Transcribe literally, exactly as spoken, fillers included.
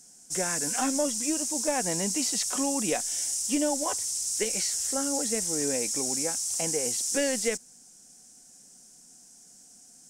Garden, our most beautiful garden, and this is Claudia. You know what? There is flowers everywhere, Claudia, and there is birds everywhere.